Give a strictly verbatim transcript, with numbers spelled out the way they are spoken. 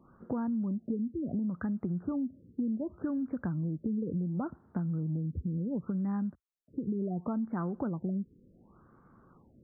Quan muốn tiến thiện lên một căn tính chung, nhìn ghét chung cho cả người Tinh Lệ miền Bắc và người Mường Thế ở phương Nam. Chị đều là con cháu của Lạc Long.